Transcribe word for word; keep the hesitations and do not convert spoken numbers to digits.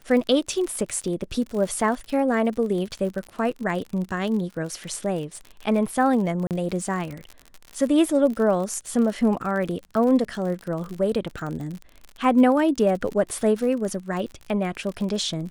For in eighteen sixty the people of South Carolina believed they were quite right in buying Negroes for slaves, and in selling them when they desired. So these little girls, some of whom already owned a colored girl who waited upon them, had no idea but what slavery was a right and natural condition,